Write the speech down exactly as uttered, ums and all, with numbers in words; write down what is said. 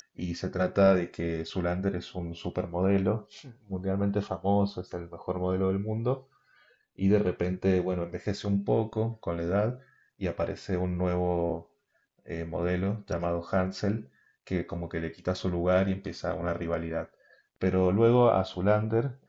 Y se trata de que Zoolander es un supermodelo mundialmente famoso, es el mejor modelo del mundo, y de repente, bueno, envejece un poco con la edad y aparece un nuevo eh, modelo llamado Hansel, que como que le quita su lugar y empieza una rivalidad. Pero luego a Zoolander